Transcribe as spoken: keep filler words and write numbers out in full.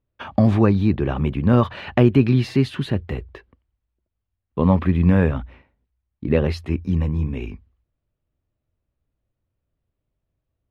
envoyé de l'armée du Nord, a été glissé sous sa tête. Pendant plus d'une heure, il est resté inanimé.